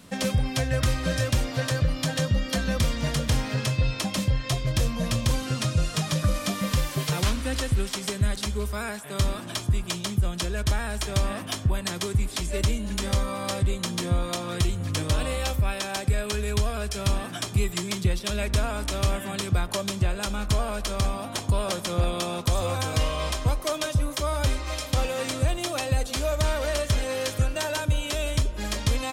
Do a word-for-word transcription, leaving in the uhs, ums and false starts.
She say now she go faster. Speaking in tongue, tell her pastor. When I go deep, she say danger, danger, danger. All the fire, get holy water. Give you injection like doctor. From the back, come in jala my quarter, quarter, quarter. Walk on my shoe for you. Follow you anywhere, let you over.